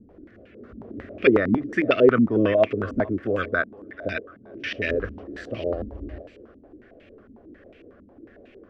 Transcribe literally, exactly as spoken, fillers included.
But yeah, you can see the item glow up on the second floor of that, that shed stall.